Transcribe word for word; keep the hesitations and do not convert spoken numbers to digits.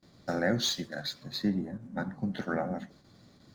Els selèucides de Síria van controlar la ruta.